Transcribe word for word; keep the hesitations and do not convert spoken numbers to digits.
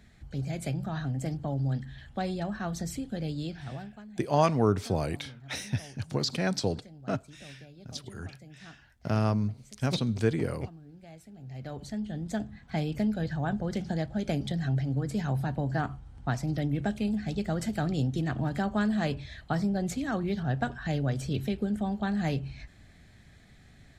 並且整個行政部門為有效實施佢哋以台灣關係。The onward flight was cancelled. That's weird. Um, have some video. 嘅聲明提到，新準則係根據台灣保證法嘅規定進行評估之後發布㗎。華盛頓與北京喺一九七九年建立外交關係，華盛頓此後與台北係維持非官方關係。